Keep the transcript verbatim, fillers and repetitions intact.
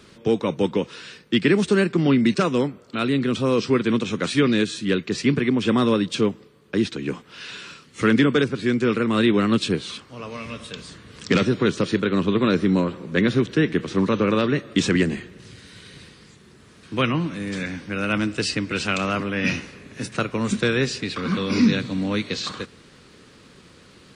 poco a poco. Y queremos tener como invitado a alguien que nos ha dado suerte en otras ocasiones y al que siempre que hemos llamado ha dicho, ahí estoy yo. Florentino Pérez, presidente del Real Madrid, buenas noches. Hola, buenas noches. Gracias por estar siempre con nosotros cuando decimos, véngase usted, que pasar un rato agradable, y se viene. Bueno, eh, verdaderamente siempre es agradable estar con ustedes y sobre todo un día como hoy que es especial.